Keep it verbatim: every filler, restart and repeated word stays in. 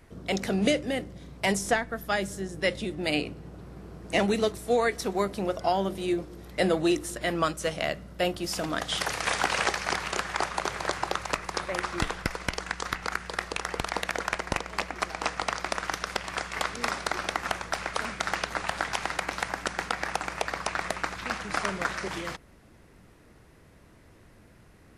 and commitment and sacrifices that you've made. And we look forward to working with all of you in the weeks and months ahead. Thank you so much. Thank you. Thank you so much, Vivian.